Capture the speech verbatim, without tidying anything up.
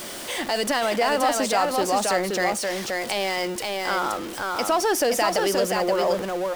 At the time, my dad lost his job, so we lost our insurance. And, and um, um, it's also so sad that we live in a world